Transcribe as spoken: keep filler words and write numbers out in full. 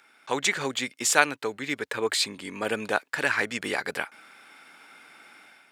ꯍꯧꯖꯤꯛ ꯍꯧꯖꯤꯛ ꯏꯁꯥꯅ ꯇꯧꯕꯤꯔꯤꯕ ꯊꯕꯛꯁꯤꯡꯒꯤ ꯃꯔꯝꯗ ꯈꯔ ꯍꯥꯏꯕꯤꯕ ꯌꯥꯒꯗ꯭ꯔꯥ?